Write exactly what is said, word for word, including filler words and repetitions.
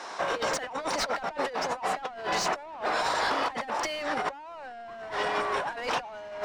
et ça leur montre qu'ils sont capables de pouvoir faire euh, du sport, adapté ou pas, euh, avec leur,